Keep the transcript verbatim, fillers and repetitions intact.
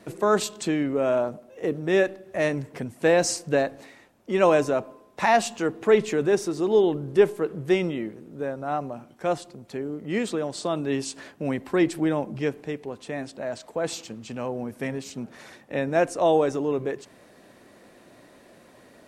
First, to uh, admit and confess that, you know, as a pastor preacher, this is a little different venue than I'm accustomed to. Usually on Sundays when we preach, we don't give people a chance to ask questions, you know, when we finish, and, and that's always a little bit